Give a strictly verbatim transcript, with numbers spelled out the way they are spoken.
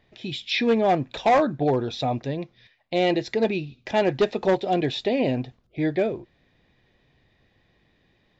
he's chewing on cardboard or something, and it's going to be kind of difficult to understand. Here goes.